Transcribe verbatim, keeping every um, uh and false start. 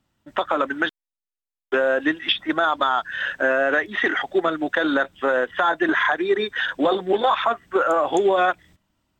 انتقل من مجلس للاجتماع مع رئيس الحكومة المكلف سعد الحريري. والملاحظ هو